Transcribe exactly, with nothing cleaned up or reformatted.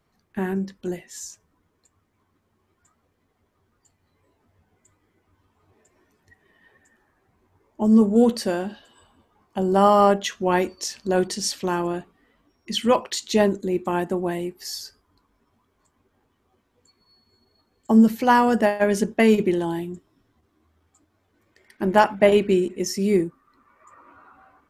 and bliss. On the water, a large white lotus flower is rocked gently by the waves. On the flower there is a baby lying, and that baby is you.